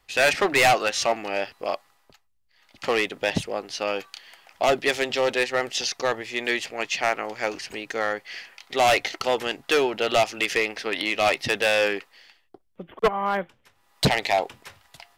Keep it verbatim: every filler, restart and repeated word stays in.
So it's probably out there somewhere, but it's probably the best one. So I hope you've enjoyed this. Remember to subscribe if you're new to my channel, helps me grow. Like, comment, do all the lovely things what you like to do. Subscribe. Tank out.